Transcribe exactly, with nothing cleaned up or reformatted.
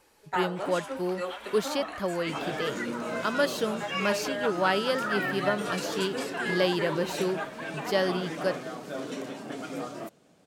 ꯁꯨꯄ꯭ꯔꯤꯝ ꯀꯣꯔꯠꯄꯨ ꯎꯁꯤꯠ ꯊꯑꯣꯏꯈꯤꯗꯦ ꯑꯃꯁꯨꯡ ꯃꯁꯤꯒꯤ ꯋꯥꯌꯦꯜꯒꯤ ꯐꯤꯚꯝ ꯑꯁꯤ ꯂꯩꯔꯕꯁꯨ ꯖꯜꯂꯤꯀꯠ